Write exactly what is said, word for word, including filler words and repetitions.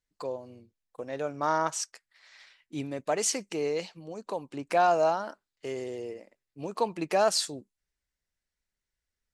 con, con Elon Musk, y me parece que es muy complicada, eh, muy complicada su,